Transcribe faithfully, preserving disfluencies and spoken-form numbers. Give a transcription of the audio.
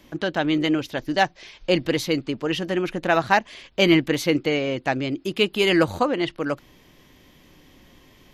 también de nuestra ciudad, el presente, y por eso tenemos que trabajar en el presente también. ¿Y qué quieren los jóvenes? Pues lo